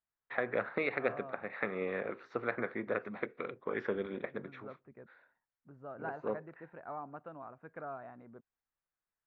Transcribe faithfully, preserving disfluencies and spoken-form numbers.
حاجة أي حاجة هتبقى اه يعني في الصيف اللي احنا فيه ده هتبقى كويسة غير اللي احنا بنشوفه. بالظبط كده. بالظبط، لا الحاجات دي بالظبط. بتفرق قوي عامه، وعلى فكره يعني